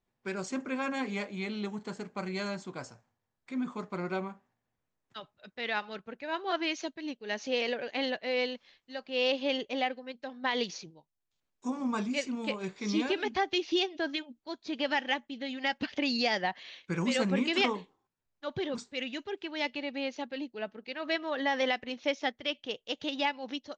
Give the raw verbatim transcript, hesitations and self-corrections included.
pero siempre gana y a, y a él le gusta hacer parrillada en su casa. ¿Qué mejor panorama? No, pero amor, ¿por qué vamos a ver esa película? Si el, el- el- lo que es el, el argumento es malísimo. ¿Cómo Que, malísimo? que, Es sí que me genial, estás diciendo de un coche que va rápido y una parrillada. pero usa Pero el ¿por qué voy a- nitro. No, pero, Us- pero yo ¿por qué voy a querer ver esa película? ¿Por qué no vemos la de la Princesa tres? Que es que ya hemos visto